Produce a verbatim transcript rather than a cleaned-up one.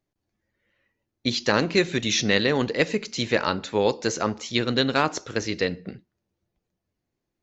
Ich danke für die schnelle und effektive Antwort des amtierenden Ratspräsidenten.